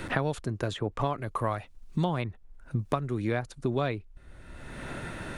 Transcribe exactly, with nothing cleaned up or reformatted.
How often does your partner cry, "Mine," and bundle you out of the way?